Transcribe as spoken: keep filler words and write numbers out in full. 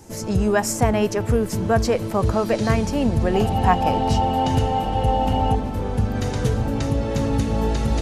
U S Senate approves budget for COVID nineteen relief package.